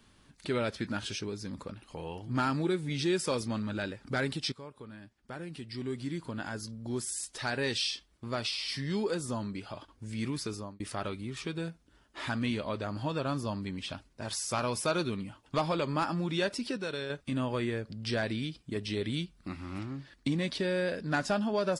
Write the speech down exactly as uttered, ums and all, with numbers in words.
که برات پیت نقششو بازی میکنه. خب مأمور ویژه سازمان ملله. برای اینکه چیکار کنه؟ برای اینکه جلوگیری کنه از گسترش و شیوع زامبی ها. ویروس زامبی فراگیر شده، همه آدم ها دارن زامبی میشن در سراسر دنیا. و حالا مأموریتی که داره این آقای جری یا جری اینه که نه تنها باید از